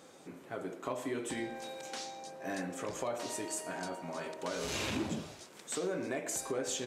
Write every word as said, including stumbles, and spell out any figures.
have a coffee or two, and from five to six I have my biology teacher. So the next question